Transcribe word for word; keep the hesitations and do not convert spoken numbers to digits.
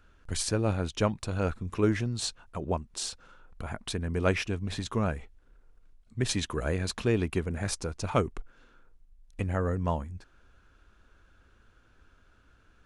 Priscilla has jumped to her conclusions at once, perhaps in emulation of Missus Gray. Missus Gray has clearly given Hester to Hope, in her own mind.